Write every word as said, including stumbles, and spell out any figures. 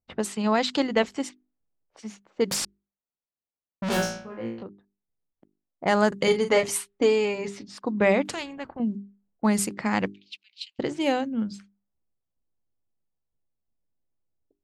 Tipo assim, eu acho que ele deve ter se se se ela ele deve s ter se descoberto ainda com com esse cara, porque, tipo, ele tinha treze anos.